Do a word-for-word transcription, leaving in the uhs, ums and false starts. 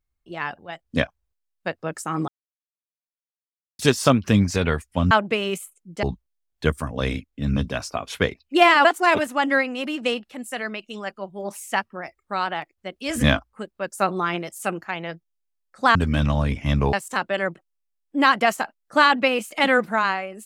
yeah, what yeah. QuickBooks Online. Just some things that are fun. Cloud-based. De- differently in the desktop space. Yeah, that's why I was wondering, maybe they'd consider making like a whole separate product that isn't yeah. QuickBooks Online. It's some kind of cloud. Fundamentally handle. Desktop, enter- not desktop, cloud-based enterprise